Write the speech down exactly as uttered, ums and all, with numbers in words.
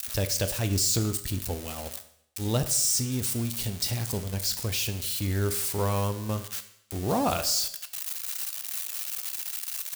text of how you serve people well. Let's see if we can tackle the next question here from Russ.